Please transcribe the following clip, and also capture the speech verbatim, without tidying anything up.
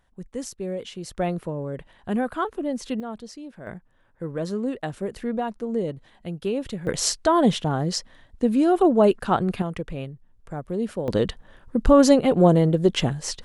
With this spirit she sprang forward, and her confidence did not deceive her. Her resolute effort threw back the lid, and gave to her astonished eyes the view of a white cotton counterpane, properly folded, reposing at one end of the chest.